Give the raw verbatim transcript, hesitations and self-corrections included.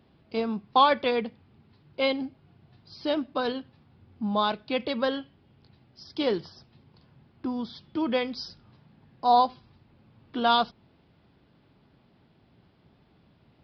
imparted in simple marketable skills to students of class